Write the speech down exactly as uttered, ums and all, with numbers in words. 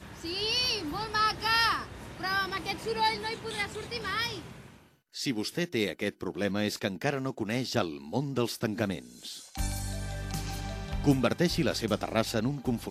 Sí, molt maca, però amb aquest soroll no hi podrà sortir mai. Si vostè té aquest problema és que encara no coneix el món dels tancaments. Converteixi la seva terrassa en un confort